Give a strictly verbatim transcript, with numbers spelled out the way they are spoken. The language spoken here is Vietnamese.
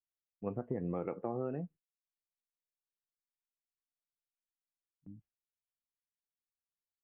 muốn phát triển mở rộng to hơn ấy. Ừ.